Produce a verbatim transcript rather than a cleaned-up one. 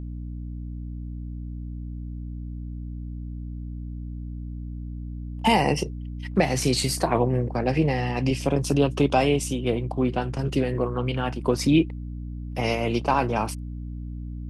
Eh, sì. Beh sì, ci sta comunque. Alla fine, a differenza di altri paesi che- in cui i cantanti vengono nominati così, eh, l'Italia